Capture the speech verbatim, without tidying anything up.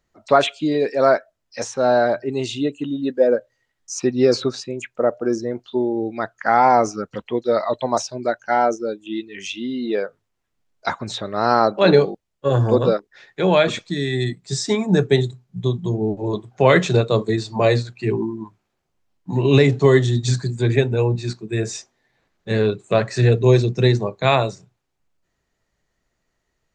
tu acha que ela, essa energia que ele libera seria suficiente para, por exemplo, uma casa, para toda a automação da casa de energia, ar-condicionado? Olha, eu, uhum. toda... eu acho que, que sim, depende do, do, do porte, né? Talvez mais do que um, um leitor de disco de hidrogênio, não, um disco desse, é, que seja dois ou três numa casa.